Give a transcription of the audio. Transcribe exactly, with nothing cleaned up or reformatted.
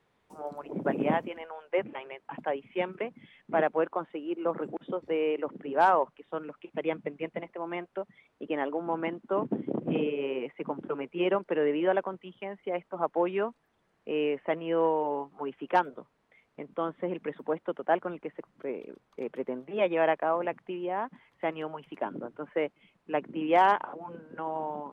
como municipalidad tienen un deadline hasta diciembre para poder conseguir los recursos de los privados, que son los que estarían pendientes en este momento y que en algún momento eh, se comprometieron, pero debido a la contingencia estos apoyos eh, se han ido modificando. Entonces el presupuesto total con el que se pre, eh, pretendía llevar a cabo la actividad se han ido modificando. Entonces la actividad aún no,